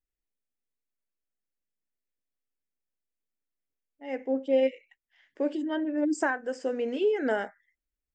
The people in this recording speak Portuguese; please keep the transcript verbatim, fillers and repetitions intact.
É, porque, porque no aniversário da sua menina.